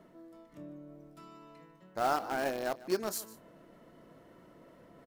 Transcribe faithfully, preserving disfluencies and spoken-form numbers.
Tá? É apenas